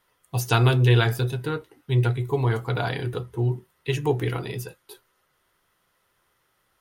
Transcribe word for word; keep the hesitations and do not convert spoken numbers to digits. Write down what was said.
Aztán nagy lélegzetet vett, mint aki komoly akadályon jutott túl, és Bobbyra nézett.